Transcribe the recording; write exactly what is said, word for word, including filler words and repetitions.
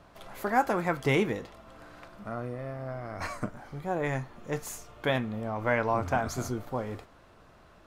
I forgot that we have David. Oh yeah. we gotta. It's been you know a very long time since we've played.